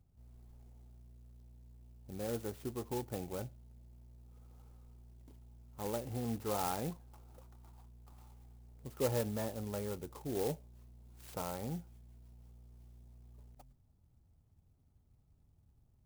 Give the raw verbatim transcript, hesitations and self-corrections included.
And there's our super cool penguin. I'll let him dry. Let's go ahead and mat and layer the cool sign.